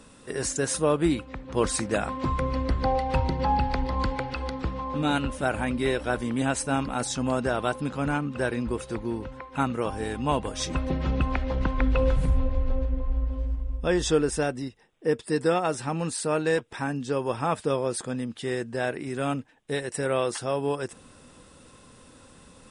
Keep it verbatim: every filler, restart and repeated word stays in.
استصوابی پرسیدم. من فرهنگ قویمی هستم. از شما دعوت میکنم در این گفتگو همراه ما باشید. آقای شعله سعدی، ابتدا از همون سال پنجاه و هفت آغاز کنیم که در ایران اعتراضها و ات...